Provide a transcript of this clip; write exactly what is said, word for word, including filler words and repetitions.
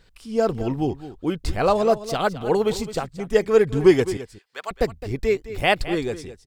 কি আর বলবো, ওই ঠেলাওয়ালার চাট বড় বেশি চাটনিতে একেবারে ডুবে গেছে, ব্যাপারটা ঘেঁটে ঘ্যাঁট হয়ে গেছে।